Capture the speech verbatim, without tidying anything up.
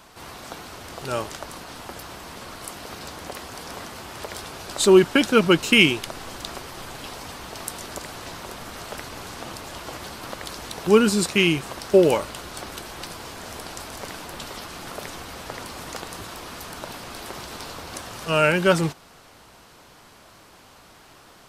No. So we picked up a key. What is this key for? Alright, I got some